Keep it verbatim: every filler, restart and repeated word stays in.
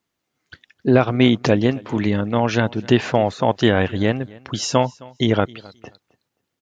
L'armée italienne voulait un engin de défense anti-aérienne puissant et rapide.